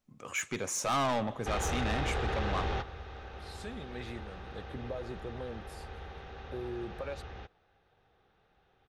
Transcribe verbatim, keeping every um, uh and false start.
respiração, uma coisa assim, né? Explica-me lá. Sim, imagina, aquilo basicamente uh, parece